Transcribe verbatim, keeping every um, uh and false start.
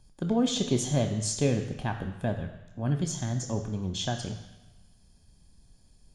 The boy shook his head and stared at the cap and feather, one of his hands opening and shutting.